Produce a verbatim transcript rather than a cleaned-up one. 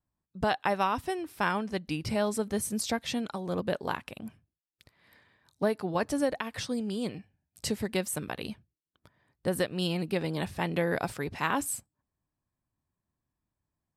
but I've often found the details of this instruction a little bit lacking. Like, what does it actually mean to forgive somebody? Does it mean giving an offender a free pass?